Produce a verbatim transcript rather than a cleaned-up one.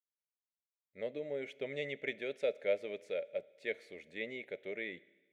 Но думаю, что мне не придется отказываться от тех суждений, которые